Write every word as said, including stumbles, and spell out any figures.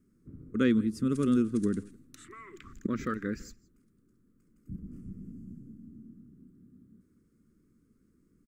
Guarda aí, morri em cima da varanda do gordo. One short, guys.